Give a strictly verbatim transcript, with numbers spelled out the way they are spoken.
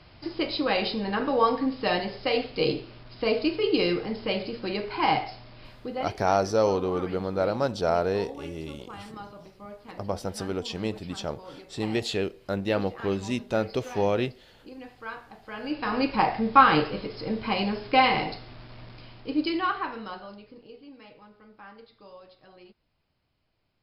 In this situation, the number one concern is safety. Safety for you and safety for your pet. A casa o dove dobbiamo andare a mangiare e abbastanza velocemente, diciamo. Se invece andiamo così tanto fuori,